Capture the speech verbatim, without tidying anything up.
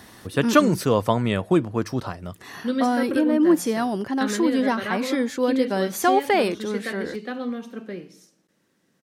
有些政策方面会不会出台呢？呃，因为目前我们看到数据上还是说这个消费就是